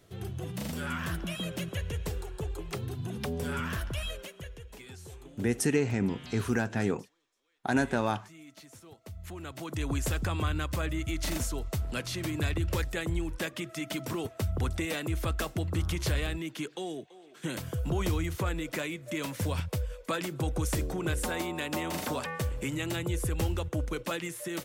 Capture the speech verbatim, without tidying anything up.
ベツレヘムエフラタよ、あなたはfuna bode wisaka mana pali ichiso nga chibi nalikwata nyuta kitiki bro pote anifaka popi kicha yaniki oh mbuyo ifanika idemfwa pali boko sikuna saina nemfwa inyanganyise monga pupwe pali safe